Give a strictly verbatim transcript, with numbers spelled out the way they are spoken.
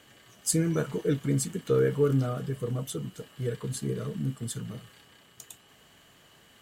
Sin embargo, el príncipe todavía gobernaba de forma absoluta y era considerado muy conservador.